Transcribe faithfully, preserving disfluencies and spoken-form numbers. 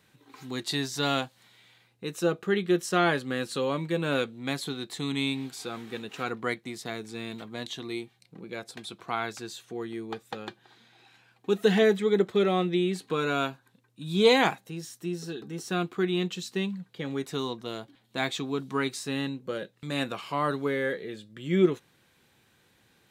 which is uh, it's a pretty good size, man. So I'm gonna mess with the tunings. I'm gonna try to break these heads in eventually. We got some surprises for you with uh, with the heads we're gonna put on these, but uh, yeah, these these these sound pretty interesting. Can't wait till the the actual wood breaks in. But man, the hardware is beautiful.